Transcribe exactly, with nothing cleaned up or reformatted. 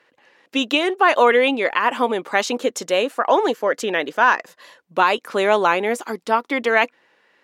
Begin by ordering your at-home impression kit today for only fourteen ninety-five. Byte clear aligners are doctor direct.